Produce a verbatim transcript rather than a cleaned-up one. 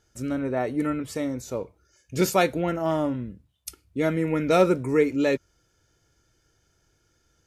none of that. You know what I'm saying? So just like when um, you know what I mean, when the other great leg.